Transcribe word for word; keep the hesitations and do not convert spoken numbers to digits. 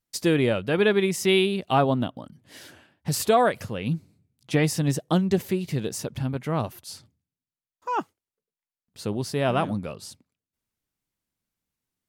Studio. W W D C, I won that one. Historically, Jason is undefeated at September drafts. Huh. So we'll see how yeah. that one goes.